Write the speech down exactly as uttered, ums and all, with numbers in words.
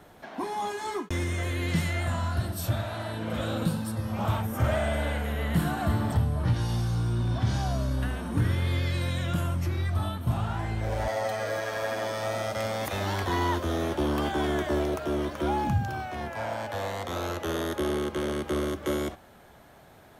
Who are you? We are the champions, my friend. And we'll keep on fighting.